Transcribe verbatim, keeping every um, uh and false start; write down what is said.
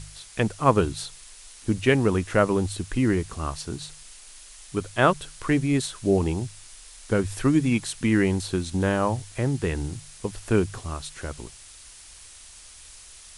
and others who generally travel in superior classes, without previous warning, go through the experiences now and then of third-class travel.